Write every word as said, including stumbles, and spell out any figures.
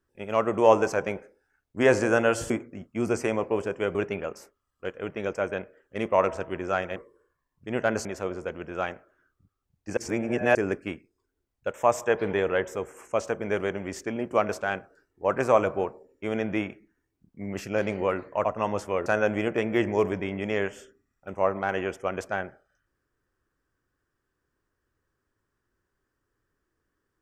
In order to do all this, I think we as designers use the same approach that we have everything else, right? Everything else as in any products that we design, and we need to understand the services that we design. Designing is still the key. That first step in there, right? So first step in there wherein we still need to understand what it's all about, even in the machine learning world or autonomous world. And then we need to engage more with the engineers and product managers to understand